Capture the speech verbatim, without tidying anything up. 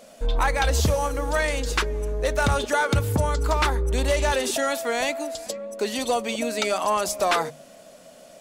I gotta show them the range. They thought I was driving a foreign car. Do they got insurance for ankles? Cause you gon' be using your OnStar.